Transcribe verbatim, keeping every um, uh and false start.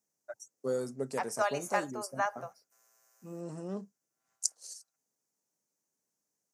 Puedes bloquear esa cuenta Actualizar y tus usar datos. Ujú.